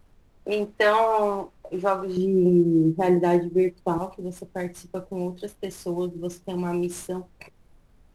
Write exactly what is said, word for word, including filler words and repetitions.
Então, jogos de realidade virtual que você participa com outras pessoas, você tem uma missão